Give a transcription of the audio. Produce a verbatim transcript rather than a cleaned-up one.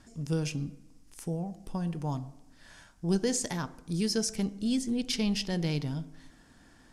version four point one. With this app, users can easily change their data